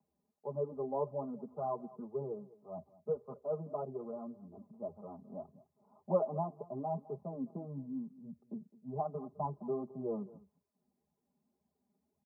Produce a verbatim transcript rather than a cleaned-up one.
Or maybe the loved one or the child that you're with. Right. But for everybody around you. That's exactly right, yeah. Well, and that's, and that's the thing, too. You, you, you have the responsibility of